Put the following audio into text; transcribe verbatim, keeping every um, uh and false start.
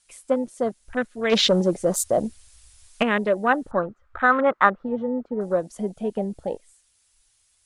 extensive perforations existed, and at one point, permanent adhesion to the ribs had taken place.